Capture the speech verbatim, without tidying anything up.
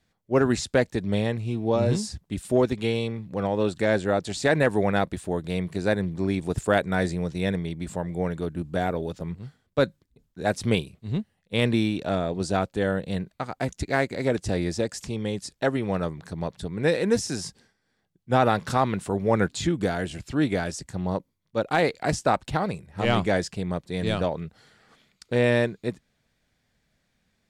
what a respected man he was mm-hmm. before the game when all those guys are out there. See, I never went out before a game because I didn't believe with fraternizing with the enemy before I'm going to go do battle with them. Mm-hmm. But that's me. Mm-hmm. Andy uh, was out there, and I, I, I, I got to tell you, his ex-teammates, every one of them come up to him. And, and this is not uncommon for one or two guys or three guys to come up, but I, I stopped counting how yeah. many guys came up to Andy yeah. Dalton. And it